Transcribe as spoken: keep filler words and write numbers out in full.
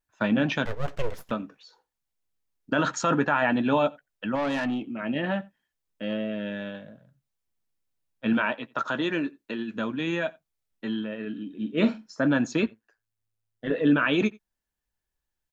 فاينانشال ريبورتنج ستاندردز. ده الاختصار بتاعها، يعني اللي هو اللي هو يعني معناها آه المع... التقارير الدوليه الايه استنى نسيت المعايير